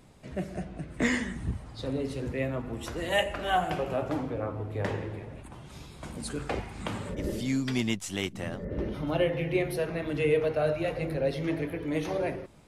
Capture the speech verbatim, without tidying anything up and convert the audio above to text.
चलिए चलते हैं ना, पूछते हैं ना, बताता हूँ फिर आपको क्या है क्या। Let's go. A few minutes later. हमारे डी टी एम सर ने मुझे ये बता दिया कि कराची में क्रिकेट मैच हो रहा है।